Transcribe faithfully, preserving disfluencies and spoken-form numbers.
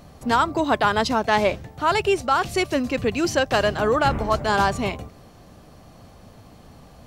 नाम को हटाना चाहता है। हालांकि इस बात से फिल्म के प्रोड्यूसर करण अरोड़ा बहुत नाराज हैं।